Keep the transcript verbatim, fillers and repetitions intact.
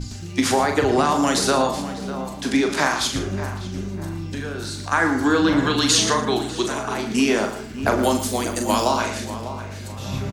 before I could allow myself to be a pastor. Because I really, really struggled with that idea at one point in my life.